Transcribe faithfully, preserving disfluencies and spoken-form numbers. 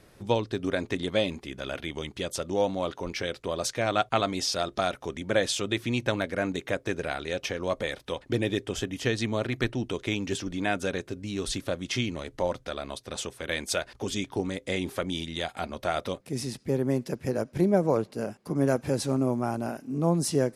volte durante gli eventi, dall'arrivo in Piazza Duomo al concerto alla Scala alla messa al Parco di Bresso, definita una grande cattedrale a cielo aperto. Benedetto sedicesimo ha ripetuto che in Gesù di Nazaret Dio si fa vicino e porta la nostra sofferenza, così come è in famiglia, ha notato. Che si sperimenta per la prima volta come la persona umana non sia